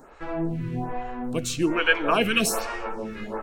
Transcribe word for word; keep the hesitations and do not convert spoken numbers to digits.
But you will enliven us